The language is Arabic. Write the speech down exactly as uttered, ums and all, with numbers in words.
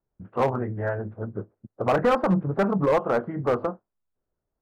ترافلنج يعني، انت انت طب على كده اصلا انت بتسافر بالقطر اكيد بقى صح؟